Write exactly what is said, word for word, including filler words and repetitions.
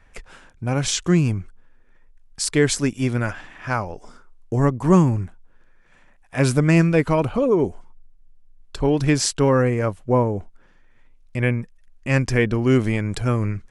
not a scream, scarcely even a howl or a groan, as the man they called Ho told his story of woe in an antediluvian tone.